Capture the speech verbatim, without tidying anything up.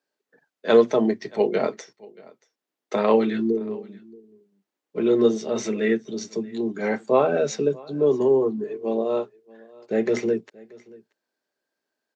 Ela tá muito empolgada. Tá olhando, olhando as, as letras em todo lugar. Fala, ah, essa letra é do meu nome. Aí vai lá, pega as letras.